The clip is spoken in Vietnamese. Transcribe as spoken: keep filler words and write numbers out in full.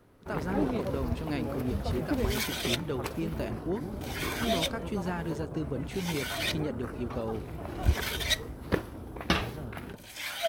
Tạo ra một cộng đồng cho ngành công nghiệp chế tạo máy trực tuyến đầu tiên tại Hàn Quốc, trong đó các chuyên gia đưa ra tư vấn chuyên nghiệp khi nhận được yêu cầu.